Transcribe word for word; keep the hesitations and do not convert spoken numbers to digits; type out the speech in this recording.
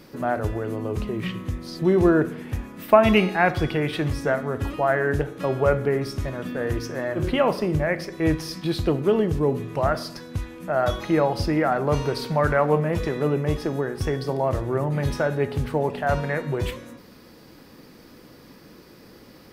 no matter where the location is. We were finding applications that required a web-based interface, and the P L C Next, it's just a really robust uh, P L C. I love the smart element. It really makes it where it saves a lot of room inside the control cabinet, which